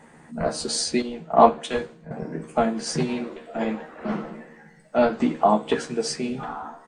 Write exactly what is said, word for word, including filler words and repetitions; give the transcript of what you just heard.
as a scene object, and we define the scene, define uh, the objects in the scene,